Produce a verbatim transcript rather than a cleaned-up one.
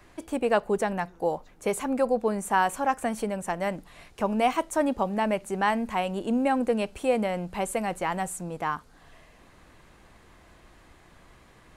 씨씨티비가 고장났고 제삼교구 본사 설악산 신흥사는 경내 하천이 범람했지만 다행히 인명 등의 피해는 발생하지 않았습니다.